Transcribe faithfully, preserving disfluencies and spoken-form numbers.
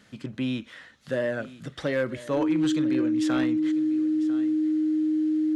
he could be the the player we thought he was going to be when he signed.